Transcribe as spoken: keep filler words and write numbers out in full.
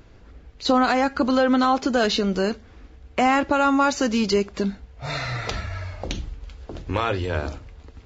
Sonra ayakkabılarımın altı da aşındı. Eğer param varsa diyecektim. Maria,